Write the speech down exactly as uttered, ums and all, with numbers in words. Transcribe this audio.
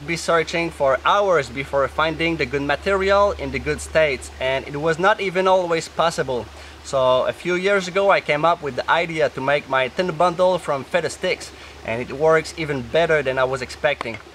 Be searching for hours before finding the good material in the good states, and it was not even always possible. So a few years ago I came up with the idea to make my tin bundle from feta sticks, and it works even better than I was expecting.